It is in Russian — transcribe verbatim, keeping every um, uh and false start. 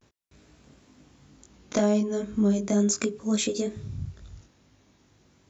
тайна майданской площади